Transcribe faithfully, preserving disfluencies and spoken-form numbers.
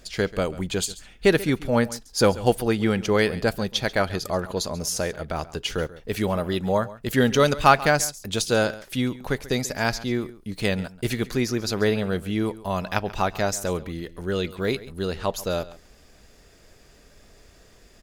trip, but we just hit a few points. So hopefully you enjoy it, and definitely check out his articles on the site about the trip if you want to read more. If you're enjoying the podcast, just a few quick things to ask you. You can, if you could please leave us a rating and review on Apple Podcasts, that would be really great. It really helps the